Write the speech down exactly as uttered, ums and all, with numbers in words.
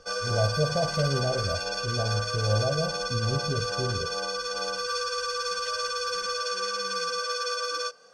Las hojas son largas, lanceoladas y muy flexibles.